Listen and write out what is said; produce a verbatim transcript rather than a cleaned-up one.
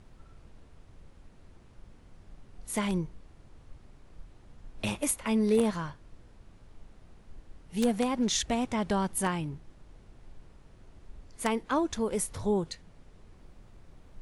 Sein. Er ist ein Lehrer. Wir werden später dort sein. Sein Auto ist rot.